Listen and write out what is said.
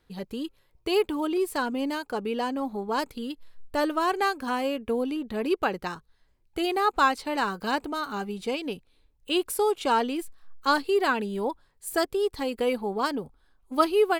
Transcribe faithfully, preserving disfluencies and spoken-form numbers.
હતી તે ઢોલી સામેના કબીલાનો હોવાથી તલવારના ઘાએ ઢોલી ઢળી પડતાં તેના પાછળ આઘાતમાં આવી જઈને એકસો ચાલીસ આહીરાણીઓ સતી થઈ ગઈ હોવાનું વહીવટ